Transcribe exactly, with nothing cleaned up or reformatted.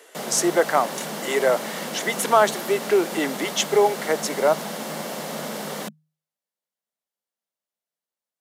Siebenkampf. Ihr Schweizer Meistertitel im Weitsprung hat sie gerade